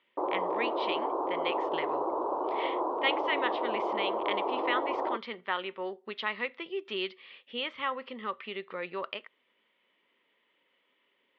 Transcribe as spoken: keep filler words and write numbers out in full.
and reaching the next level. Thanks so much for listening, and if you found this content valuable, which I hope that you did, here's how we can help you to grow your ex-